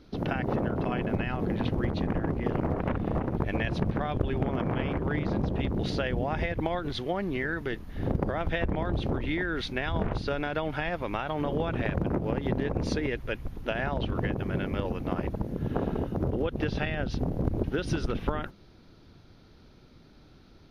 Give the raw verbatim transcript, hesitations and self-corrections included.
It's packed in there tight, and now I can just reach in there and get them. And that's probably one of the main reasons people say, well, I had Martins one year, but or I've had Martins for years, now all of a sudden I don't have them. I don't know what happened. Well, you didn't see it, but the owls were getting them in the middle of the night. What this has, this is the front